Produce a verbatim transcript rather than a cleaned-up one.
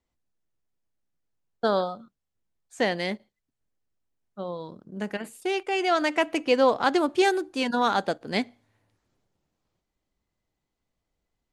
そう、そうやね。そう。だから正解ではなかったけど、あ、でもピアノっていうのは当たったね。